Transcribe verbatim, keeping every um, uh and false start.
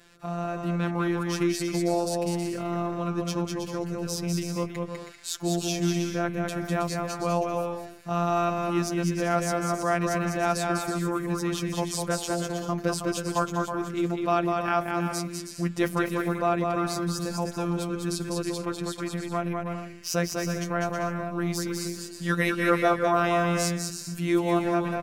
Uh, the memory of Chase Kowalski, uh, one of the children killed in the Sandy Hook school shooting back in two thousand twelve. Uh, he is an ambassador, Brian is an ambassador for the organization called Special Compass, which partners with able-bodied athletes with different able-bodied persons to help those with disabilities participate in running, cycling, triathlon, races. You're going to hear about Brian's view on having